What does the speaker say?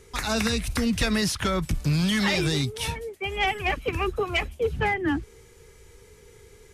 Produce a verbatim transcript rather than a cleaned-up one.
Avec ton caméscope numérique. Ah, génial, génial, merci beaucoup, merci Fan.